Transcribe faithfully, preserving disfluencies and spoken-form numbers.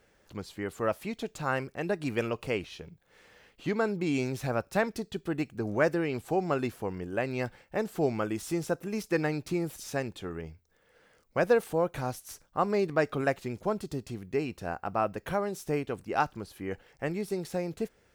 atmosphere for a future time and a given location. Human beings have attempted to predict the weather informally for millennia and formally since at least the nineteenth century. Weather forecasts are made by collecting quantitative data about the current state of the atmosphere and using scientific